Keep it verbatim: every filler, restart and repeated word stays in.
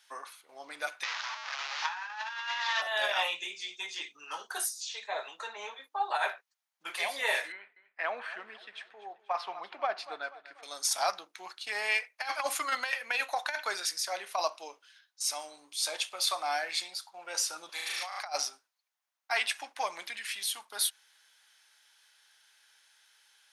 Earth, um homem da Terra. Ah, da terra. entendi, entendi. Nunca assisti, cara, nunca nem ouvi falar do que é. Um que é. Filme, é um filme que, tipo, passou muito batido na época que foi lançado, porque é, é um filme meio, meio qualquer coisa, assim. Você olha e fala, pô, são sete personagens conversando dentro de uma casa. Aí, tipo, pô, é muito difícil o pessoal